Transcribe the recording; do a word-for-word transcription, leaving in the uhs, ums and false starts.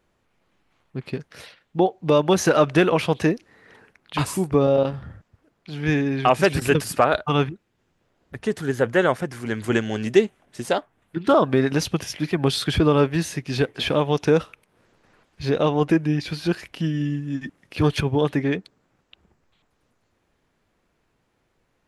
Ok. Bon, bah moi c'est Abdel, enchanté. Du Ah, coup, c- bah je vais, je vais en fait, vous t'expliquer êtes un tous peu pareils. dans la vie. Ok, tous les Abdel, en fait, vous voulez me voler mon idée, c'est ça? Non, mais laisse-moi t'expliquer. Moi, ce que je fais dans la vie, c'est que j'ai- je suis inventeur. J'ai inventé des chaussures qui, qui ont un turbo intégré.